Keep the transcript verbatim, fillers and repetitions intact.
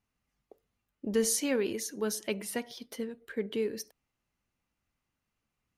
The series was executive produced.